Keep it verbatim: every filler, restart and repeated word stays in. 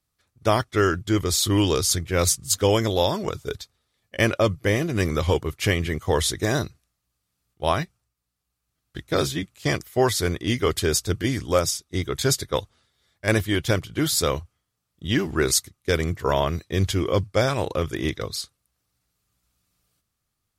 Doctor Duvasula suggests going along with it and abandoning the hope of changing course again. Why? Because you can't force an egotist to be less egotistical, and if you attempt to do so, you risk getting drawn into a battle of the egos.